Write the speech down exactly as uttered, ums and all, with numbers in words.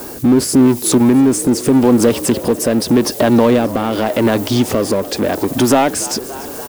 müssen zu mindestens fünfundsechzig Prozent mit erneuerbarer Energie versorgt werden. Du sagst,